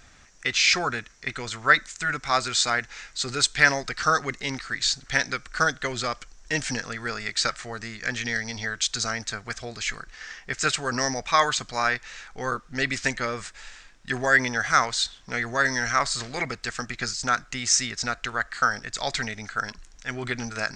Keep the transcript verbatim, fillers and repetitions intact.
it's shorted. It goes right through the positive side. So this panel, the current would increase. The, pan the current goes up infinitely, really, except for the engineering in here. It's designed to withhold a short. If this were a normal power supply, or maybe think of your wiring in your house. Now, your wiring in your house is a little bit different because it's not D C. It's not direct current. It's alternating current. And we'll get into that